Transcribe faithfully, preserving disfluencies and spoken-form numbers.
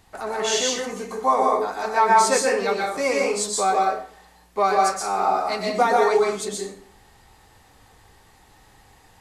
I'm going to share with you the quote. Now, he said many other things, but, but uh, and he, by the way, uses